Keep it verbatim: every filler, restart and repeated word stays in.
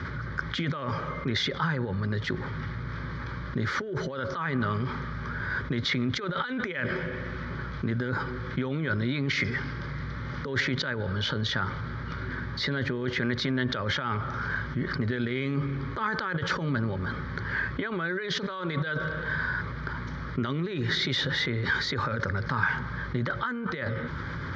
知道你是爱我们的主，你复活的大能，你拯救的恩典，你的永远的应许，都是在我们身上。现在主，求你今天早上，你的灵大大的充满我们，让我们认识到你的能力是是是何等的大，你的恩典